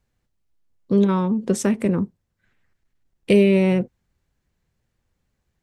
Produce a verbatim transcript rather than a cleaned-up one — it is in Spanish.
No, tú sabes que no. Eh,